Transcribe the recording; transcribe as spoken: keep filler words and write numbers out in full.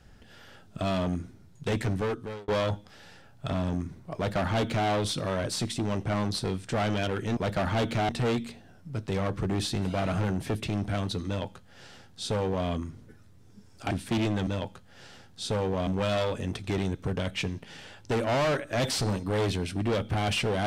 Um, they convert very well. Um, like our high cows are at sixty-one pounds of dry matter in, like our high cow intake, but they are producing about one hundred fifteen pounds of milk. So um, I'm feeding the milk so um, well into getting the production. They are excellent grazers. We do have pasture